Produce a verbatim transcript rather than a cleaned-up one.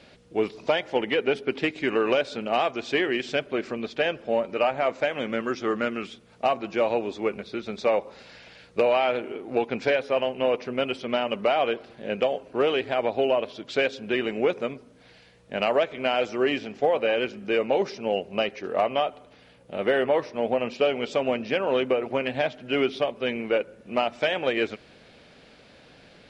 Was thankful to get this particular lesson of the series simply from the standpoint that I have family members who are members of the Jehovah's Witnesses, and so though I will confess I don't know a tremendous amount about it and don't really have a whole lot of success in dealing with them, and I recognize the reason for that is the emotional nature. I'm not uh, very emotional when I'm studying with someone generally, but when it has to do with something that my family isn't.